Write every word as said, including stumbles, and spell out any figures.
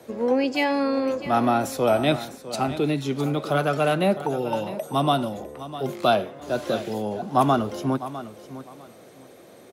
すごいじゃん。まあまあそうだね、ちゃんとね自分の体からねこうママのおっぱいだったらこうママの気持ち